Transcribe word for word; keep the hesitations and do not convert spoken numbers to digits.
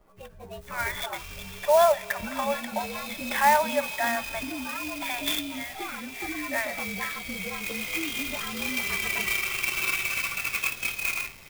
First, soil is composed almost entirely of diamination earth.